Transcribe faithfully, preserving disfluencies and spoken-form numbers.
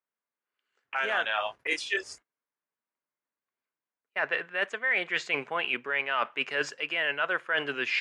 I yeah. don't know. It's just... Yeah, th that's a very interesting point you bring up, because, again, another friend of the